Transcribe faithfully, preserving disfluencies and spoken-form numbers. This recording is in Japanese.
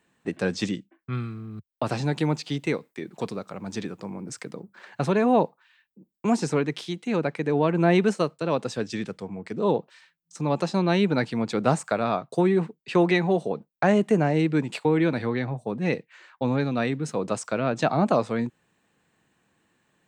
言ったらジリ、うん、私の気持ち聞いてよっていうことだから、まあ、ジリだと思うんですけど、それをもしそれで聞いてよだけで終わるナイーブさだったら私はジリだと思うけど、その私のナイーブな気持ちを出すから、こういう表現方法、あえてナイーブに聞こえるような表現方法で己のナイーブさを出すから、じゃああなたはそれに